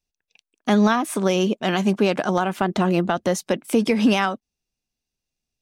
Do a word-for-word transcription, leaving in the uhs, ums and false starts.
And lastly, and I think we had a lot of fun talking about this, but figuring out